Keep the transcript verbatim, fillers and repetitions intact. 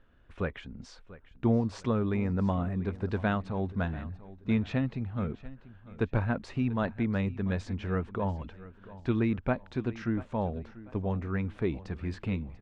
Reflections dawned slowly in the mind of the devout old man the enchanting hope that perhaps he might be made the messenger of God, to lead back to the true fold the wandering feet of his King.